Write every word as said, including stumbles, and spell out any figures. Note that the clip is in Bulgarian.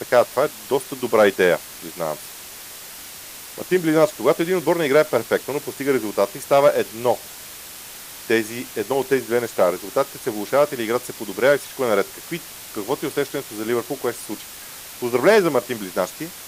Така, това е доста добра идея, признавам се. Мартин Блинач, когато един отбор не играе перфектно, но постига резултати, става едно. Тези, едно от тези две неща. Резултатите се влошават или играта се подобрява и всичко е наред. Какви, какво ти усещането за Ливърпул, кое се случи? Поздравление за Мартин Близнашки.